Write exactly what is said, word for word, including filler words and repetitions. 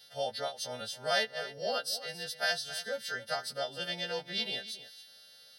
Paul drops on us right at once in this passage of Scripture. He talks about living in obedience.